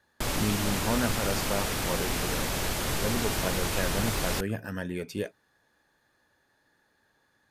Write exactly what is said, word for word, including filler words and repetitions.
میلیون ها نفر از فقر خارج شدند، ولی با فدا کردن فضای عملیاتی